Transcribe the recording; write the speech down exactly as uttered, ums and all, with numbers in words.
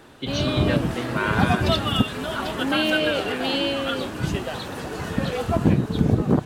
E tira, não tem mais. Me... me...